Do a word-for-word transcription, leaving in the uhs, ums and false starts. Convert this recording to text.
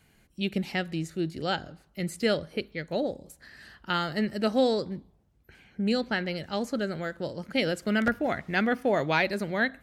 you can have these foods you love and still hit your goals. Uh, and the whole meal plan thing, it also doesn't work. Well, okay, let's go number four. Number four, why it doesn't work?